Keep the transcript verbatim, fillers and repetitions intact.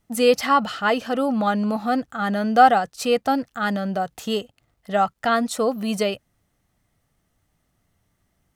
जेठा भाइहरू मनमोहन आनन्द र चेतन आनन्द थिए र कान्छो विजय।